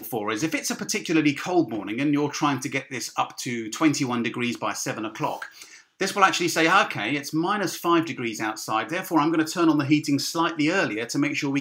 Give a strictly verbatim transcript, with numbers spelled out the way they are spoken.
for is if it's a particularly cold morning and you're trying to get this up to twenty-one degrees by seven o'clock, this will actually say, okay, it's minus five degrees outside, therefore I'm going to turn on the heating slightly earlier to make sure we